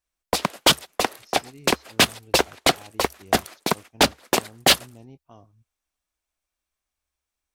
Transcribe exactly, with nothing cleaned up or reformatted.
The city is surrounded by paddy fields, coconut farms, and many ponds.